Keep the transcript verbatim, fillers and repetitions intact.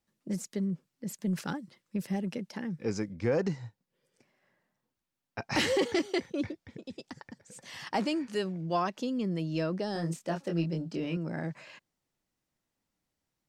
It's been it's been fun. We've had a good time. Is it good? Yes. I think the walking and the yoga and stuff that we've been doing where